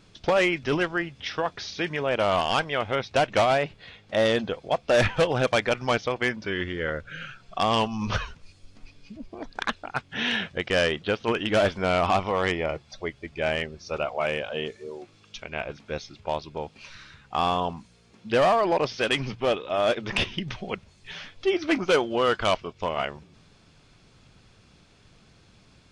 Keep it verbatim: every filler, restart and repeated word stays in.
Play Delivery Truck Simulator. I'm your host, That Guy, and what the hell have I gotten myself into here? Um. Okay, just to let you guys know, I've already uh, tweaked the game so that way it, it'll turn out as best as possible. Um, there are a lot of settings, but uh, the keyboard, these things don't work half the time.